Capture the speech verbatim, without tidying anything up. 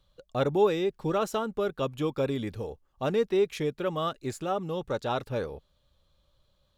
અરબોએ ખુરાસાન પર કબજો કરી લીધો અને તે ક્ષેત્રમાં ઇસ્લામનો પ્રચાર થયો.